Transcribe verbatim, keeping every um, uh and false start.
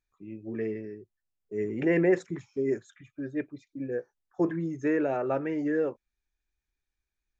Il voulait et il aimait ce qu'il fait ce qu'il faisait puisqu'il produisait la la meilleure